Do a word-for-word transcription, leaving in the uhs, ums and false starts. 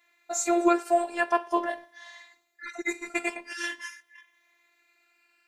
Si on voit le fond, il n'y a pas de problème.